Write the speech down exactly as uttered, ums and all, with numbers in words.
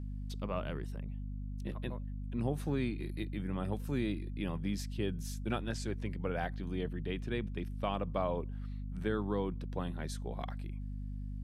about everything. And, and, and hopefully, even my hopefully, you know, these kids, they're not necessarily thinking about it actively every day today, but they've thought about their road to playing high school hockey.